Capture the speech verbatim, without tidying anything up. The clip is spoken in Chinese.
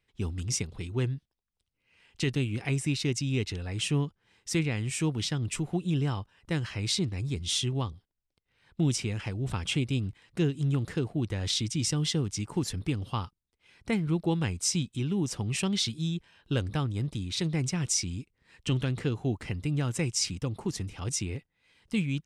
有明显回温。这对于 I C 设计业者来说，虽然说不上出乎意料，但还是难掩失望。目前还无法确定各应用客户的实际销售及库存变化，但如果买气一路从双十一冷到年底圣诞假期，终端客户肯定要再启动库存调节，对于